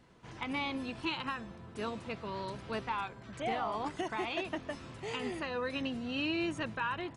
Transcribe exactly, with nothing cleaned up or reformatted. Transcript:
And then you can't have dill pickle without dill, dill right? And so we're going to use about a